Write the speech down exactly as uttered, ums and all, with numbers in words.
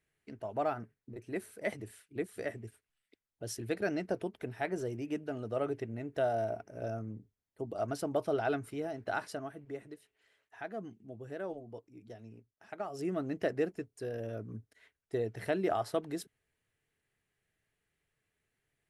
انت عباره عن بتلف احدف لف احدف. بس الفكره ان انت تتقن حاجه زي دي جدا لدرجه ان انت أم، تبقى مثلا بطل العالم فيها، انت احسن واحد بيحدف. حاجه مبهره وب... يعني حاجه عظيمه ان انت قدرت ت... ت- تخلي اعصاب جسمك